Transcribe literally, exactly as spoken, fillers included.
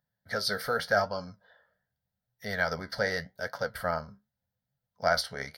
because their first album, you know, that we played a clip from last week,